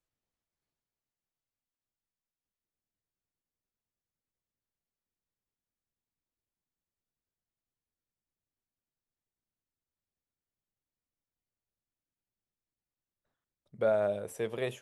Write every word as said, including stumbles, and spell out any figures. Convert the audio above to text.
Bah, c'est vrai,